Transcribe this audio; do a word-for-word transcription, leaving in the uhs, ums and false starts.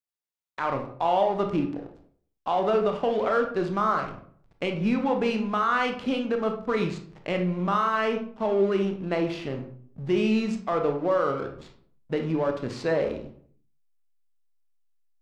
out of all the people, although the whole earth is mine. And you will be my kingdom of priests and my holy nation. These are the words that you are to say